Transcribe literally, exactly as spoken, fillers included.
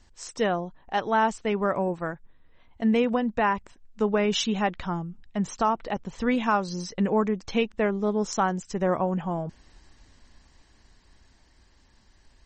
Still, at last they were over, and they went back the way she had come, and stopped at the three houses in order to take their little sons to their own home.